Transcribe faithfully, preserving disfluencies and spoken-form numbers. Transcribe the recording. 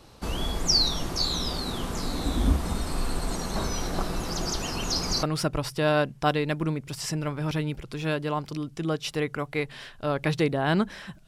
Stanu se prostě tady, nebudu mít prostě syndrom vyhoření, protože dělám tohle, tyhle čtyři kroky uh, každý den.